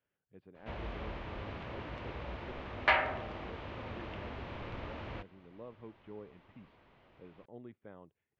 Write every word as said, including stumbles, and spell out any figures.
It's an active the love, hope, joy, and peace that is only found